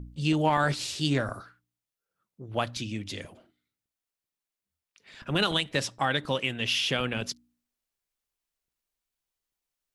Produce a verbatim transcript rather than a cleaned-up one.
you are here. What do you do? I'm going to link this article in the show notes.